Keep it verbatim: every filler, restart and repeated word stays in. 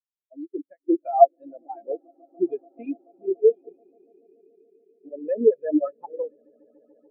and you can check this out in the Bible, to the chief musicians. You know, many of them are titled